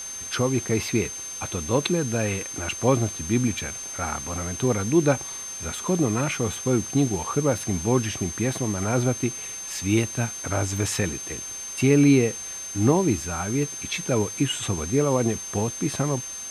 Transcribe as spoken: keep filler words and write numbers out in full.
čovjeka i svijet, a to dotle da je naš poznati bibličar Fra Bonaventura Duda za shodno našao svoju knjigu o hrvatskim božićnim pjesmama nazvati Svijeta razveselitelj. Cijeli je Novi Zavjet i čitavo Isusovo djelovanje potpisano